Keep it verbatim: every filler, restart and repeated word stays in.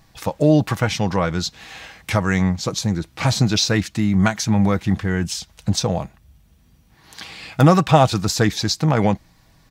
for all professional drivers, covering such things as passenger safety, maximum working periods, and so on. Another part of the SAFE system I want